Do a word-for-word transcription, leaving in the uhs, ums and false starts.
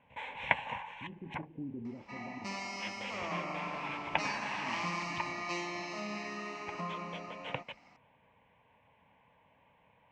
Il circuito di raffreddamento.